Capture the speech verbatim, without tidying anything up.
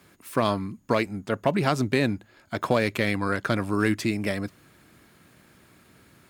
from Brighton. There probably hasn't been a quiet game or a kind of a routine game.